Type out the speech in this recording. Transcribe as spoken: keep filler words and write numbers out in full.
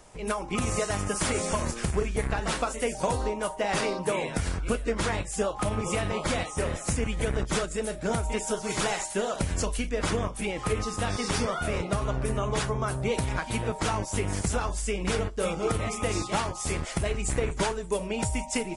On these, yeah, that's the sick part. With your califa, stay rolling up that endo. Put them racks up, homies, yeah, they gassed up. City of the drugs and the guns, this is we blast up. So keep it bumping, bitches got this jumping. All up and all over my dick, I keep it flossing, slouching. Hit up the hood, we stay bouncing. Ladies stay rolling with me, see titty.